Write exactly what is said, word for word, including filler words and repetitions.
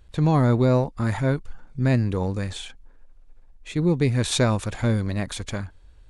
Tomorrow will, I hope, mend all this. She will be herself at home in Exeter,